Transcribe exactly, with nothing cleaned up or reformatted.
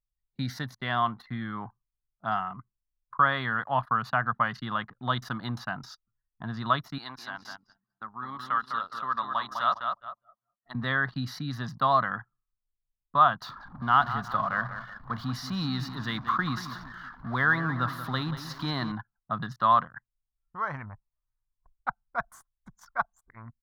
he sits down to um, pray or offer a sacrifice, he like lights some incense. And as he lights the incense, the room starts to sort of lights up. And there he sees his daughter, but not his daughter. What he sees is a priest wearing the flayed skin of his daughter. Wait a minute. That's disgusting.